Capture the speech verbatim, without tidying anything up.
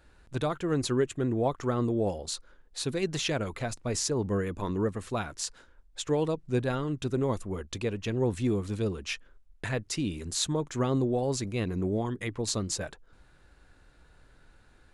The doctor and Sir Richmond walked round the walls, surveyed the shadow cast by Silbury upon the river flats, strolled up the down to the northward to get a general view of the village, had tea and smoked round the walls again in the warm April sunset.